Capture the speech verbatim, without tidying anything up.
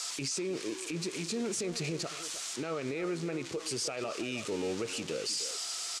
he seemed he, he doesn't seem to hit nowhere near as many putts as say like Eagle or Ricky does.